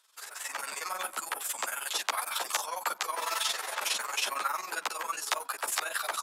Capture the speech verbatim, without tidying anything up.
על הגוף, אומרת שבא לך למחוק הכל, שבשמש עולם גדול, נזרוק את עצמך